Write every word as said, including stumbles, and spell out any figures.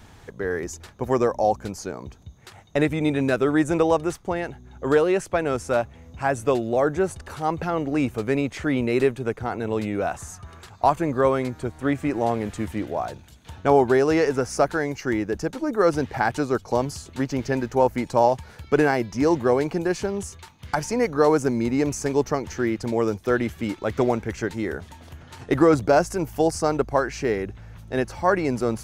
berries before they're all consumed. And if you need another reason to love this plant, Aurelia spinosa has the largest compound leaf of any tree native to the continental U S, often growing to three feet long and two feet wide. Now, Aurelia is a suckering tree that typically grows in patches or clumps reaching ten to twelve feet tall, but in ideal growing conditions, I've seen it grow as a medium single trunk tree to more than thirty feet, like the one pictured here. It grows best in full sun to part shade, and it's hardy in zones